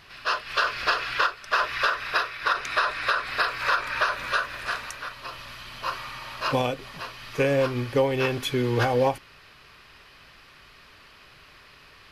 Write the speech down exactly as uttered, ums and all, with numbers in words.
But then going into how often